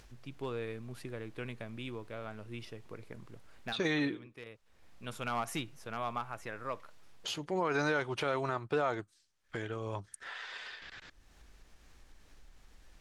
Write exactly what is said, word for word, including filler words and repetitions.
tipo de música electrónica en vivo que hagan los D Js, por ejemplo. Nada, sí. Obviamente no sonaba así, sonaba más hacia el rock. Supongo que tendría que escuchar algún Unplugged, pero